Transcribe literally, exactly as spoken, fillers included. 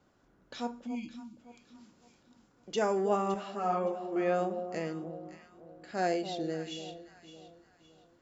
Kapil Jawaharlal and Kailash.